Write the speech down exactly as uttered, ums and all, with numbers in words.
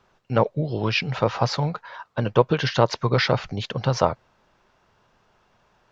nauruischen Verfassung eine doppelte Staatsbürgerschaft nicht untersagt.